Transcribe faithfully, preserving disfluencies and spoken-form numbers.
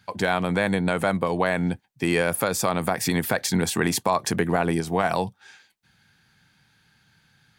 lockdown. And then in November, when the uh, first sign of vaccine effectiveness really sparked a big rally as well.